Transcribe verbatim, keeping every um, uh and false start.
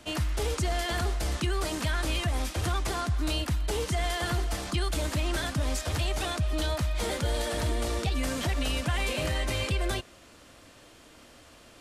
down. You ain't got me right, don't cut me down. You can't pay my price, ain't from no heaven. Yeah, you heard me right, even though